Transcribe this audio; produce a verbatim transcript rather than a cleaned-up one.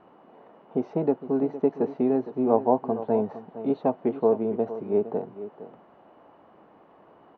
He said the police takes a serious view of all complaints, each of which will be investigated.